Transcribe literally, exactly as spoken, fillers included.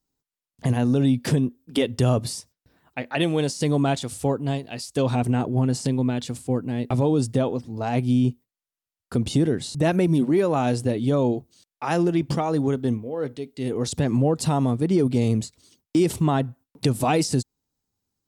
and I literally couldn't get dubs. I, I didn't win a single match of Fortnite. I still have not won a single match of Fortnite. I've always dealt with laggy computers. That made me realize that, yo, I literally probably would have been more addicted or spent more time on video games if my devices